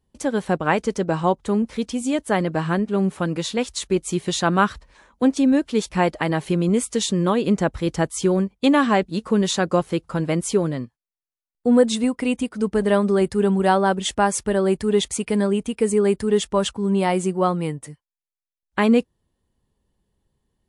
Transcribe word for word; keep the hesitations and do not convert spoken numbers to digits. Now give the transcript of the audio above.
weitere verbreitete Behauptung kritisiert seine Behandlung von geschlechtsspezifischer Macht und die Möglichkeit einer feministischen Neuinterpretation innerhalb ikonischer Gothic-Konventionen. Uma desvio crítico do padrão de leitura moral abre espaço para leituras psicanalíticas e leituras pós-coloniais igualmente. Eine